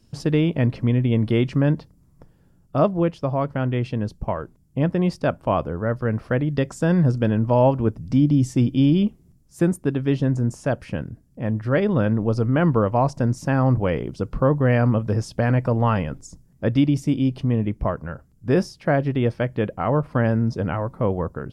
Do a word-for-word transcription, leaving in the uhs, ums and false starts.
diversity and community engagement, of which the Hogg Foundation is part. Anthony's stepfather, Reverend Freddie Dixon, has been involved with D D C E since the division's inception, and Draylen was a member of Austin Soundwaves, a program of the Hispanic Alliance, a D D C E community partner. This tragedy affected our friends and our co-workers.